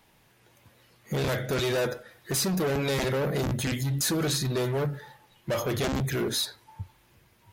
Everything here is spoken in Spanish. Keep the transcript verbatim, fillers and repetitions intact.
En la actualidad es cinturón negro en Jiu-Jitsu brasileño bajo Johnny Cruz.